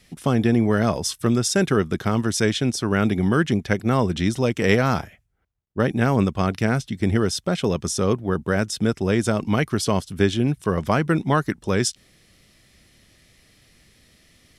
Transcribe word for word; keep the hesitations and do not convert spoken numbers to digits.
find anywhere else from the center of the conversation surrounding emerging technologies like A I. Right now in the podcast, you can hear a special episode where Brad Smith lays out Microsoft's vision for a vibrant marketplace